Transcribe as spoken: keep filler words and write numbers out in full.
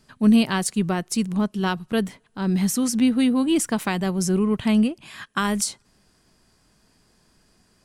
उन्हें आज की बातचीत बहुत लाभप्रद महसूस भी हुई होगी, इसका फ़ायदा वो ज़रूर उठाएंगे। आज